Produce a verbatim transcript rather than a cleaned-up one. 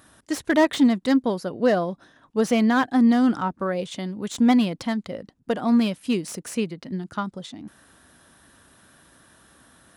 This production of dimples at will was a not unknown operation which many attempted, but only a few succeeded in accomplishing.